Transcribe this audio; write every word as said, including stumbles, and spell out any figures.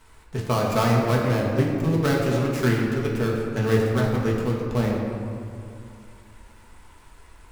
They saw a giant white man leap from the branches of a tree to the turf and race rapidly toward the plane.